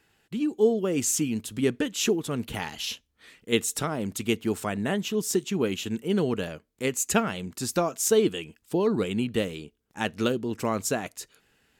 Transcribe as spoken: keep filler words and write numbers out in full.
Do you always seem to be a bit short on cash? It's time to get your financial situation in order. It's time to start saving for a rainy day. At Global Transact,